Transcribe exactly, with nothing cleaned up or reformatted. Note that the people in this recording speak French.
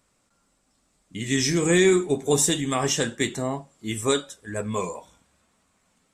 Il est juré au procès du maréchal Pétain et vote la mort.